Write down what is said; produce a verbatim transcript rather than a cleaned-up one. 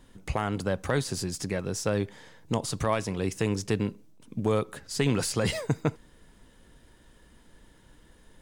planned their processes together. So not surprisingly, things didn't work seamlessly.